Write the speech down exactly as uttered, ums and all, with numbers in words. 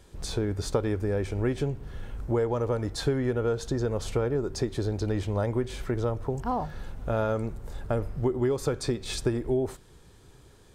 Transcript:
to the study of the Asian region. We're one of only two universities in Australia that teaches Indonesian language, for example. Oh. Um, and we, we also teach the all